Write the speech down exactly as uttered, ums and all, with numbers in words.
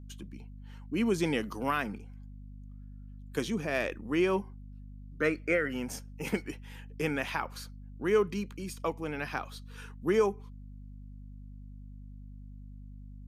used to be. We was in there grimy because you had real Bay Areans in, in the house, real deep East Oakland in the house, real